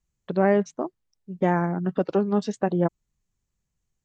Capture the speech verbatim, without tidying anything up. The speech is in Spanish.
todo esto, ya nosotros nos estaríamos